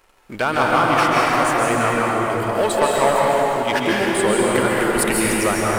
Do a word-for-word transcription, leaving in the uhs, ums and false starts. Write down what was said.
Danach war die Sparkassenarena ausverkauft und die Stimmung soll grandios gewesen sein.